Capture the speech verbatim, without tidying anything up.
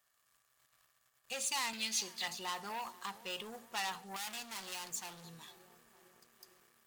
Ese año se trasladó a Perú para jugar en Alianza Lima.